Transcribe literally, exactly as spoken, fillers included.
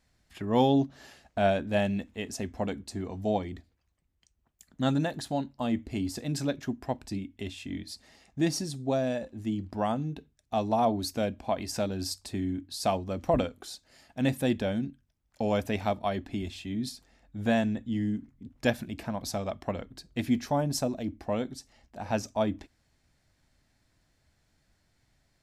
after all, uh, then it's a product to avoid. Now the next one, I P, so intellectual property issues. This is where the brand allows third-party sellers to sell their products. And if they don't, or if they have I P issues, then you definitely cannot sell that product. If you try and sell a product that has I P,